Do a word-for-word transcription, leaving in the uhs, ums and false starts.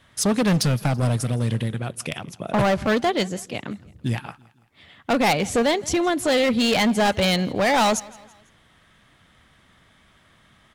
So we'll get into Fabletics at a later date about scams. But oh, I've heard that is a scam. Yeah. Okay, so then two months later, he ends up in, where else?